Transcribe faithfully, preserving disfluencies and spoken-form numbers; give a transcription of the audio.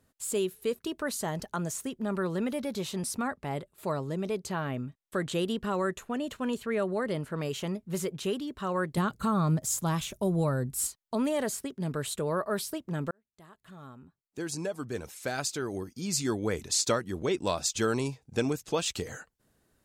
Save fifty percent on the Sleep Number limited edition Smart Bed for a limited time. For J D Power twenty twenty-three award information, visit j d power dot com slash awards. Only at a Sleep Number store or sleep number dot com. There's never been a faster or easier way to start your weight loss journey than with PlushCare.